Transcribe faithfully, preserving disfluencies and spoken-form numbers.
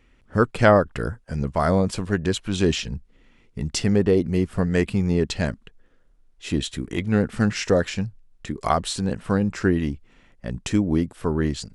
Her character and the violence of her disposition intimidate me from making the attempt. She is too ignorant for instruction, too obstinate for entreaty, and too weak for reason.